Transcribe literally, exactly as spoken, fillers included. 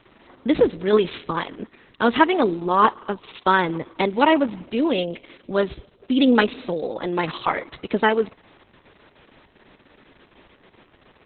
this is really fun. I was having a lot of fun, and what I was doing was feeding my soul and my heart, because I was